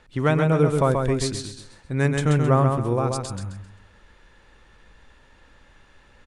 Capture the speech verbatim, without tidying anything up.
He ran another five paces, and then turned round for the last time.